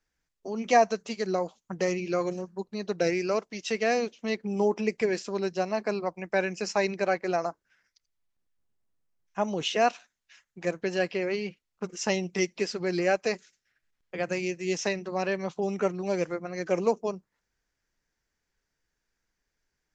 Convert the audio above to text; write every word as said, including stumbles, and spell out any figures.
उनकी आदत थी कि लाओ डायरी लाओ, अगर नोटबुक नहीं है तो डायरी लाओ, और पीछे क्या है उसमें एक नोट लिख के भेजते, बोले जाना कल अपने पेरेंट्स से साइन करा के लाना। हम होशियार, घर पे जाके भाई खुद साइन ठेक के सुबह ले आते। कहता ये ये साइन तुम्हारे, मैं फोन कर लूंगा घर पे, मैंने कहा कर लो फोन।